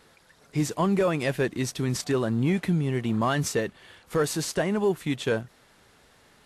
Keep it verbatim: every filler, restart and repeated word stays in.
His ongoing effort is to instill a new community mindset for a sustainable future